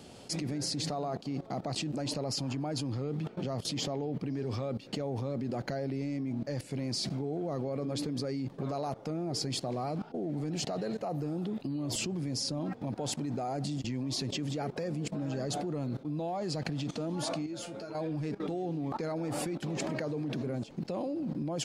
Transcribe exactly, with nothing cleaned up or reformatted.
que vem se instalar aqui a partir da instalação de mais um hub. Já se instalou o primeiro hub, que é o hub da K L M Air France Go. Agora nós temos aí o da Latam a ser instalado. O governo do estado está dando uma subvenção, uma possibilidade de um incentivo de até vinte milhões de reais por ano. Nós acreditamos que isso terá um retorno, terá um efeito multiplicador muito grande. Então, nós